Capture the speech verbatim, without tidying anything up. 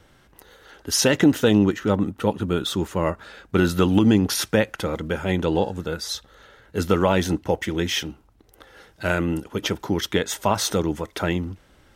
The second thing, which we haven't talked about so far, but is the looming spectre behind a lot of this, is the rise in population, um, which of course gets faster over time.